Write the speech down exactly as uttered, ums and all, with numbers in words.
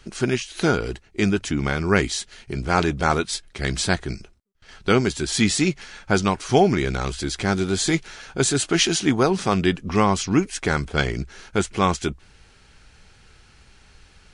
and finished third in the two-man race. Invalid ballots came second. Though Mister Sisi has not formally announced his candidacy, a suspiciously well-funded grassroots campaign has plastered